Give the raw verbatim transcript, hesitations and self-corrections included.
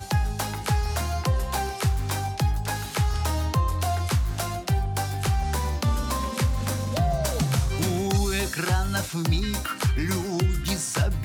У экранов миг люди забегают.